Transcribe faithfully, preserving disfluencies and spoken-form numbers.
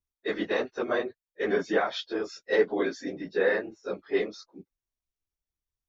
Evidentamein ein ils jasters era buca ils indigens emprems cun.